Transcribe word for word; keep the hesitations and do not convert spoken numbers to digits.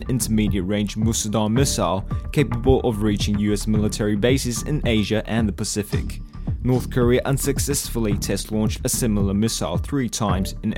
intermediate-range Musudan missile capable of reaching U S military bases in Asia and the Pacific. North Korea unsuccessfully test-launched a similar missile three times in